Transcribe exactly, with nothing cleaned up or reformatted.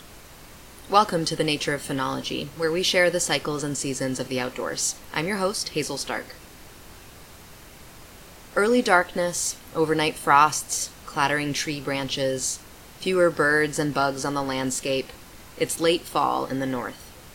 Welcome to the Nature of Phenology, where we share the cycles and seasons of the outdoors. I'm your host, Hazel Stark. Early darkness, overnight frosts, clattering tree branches, fewer birds and bugs on the landscape. It's late fall in the north.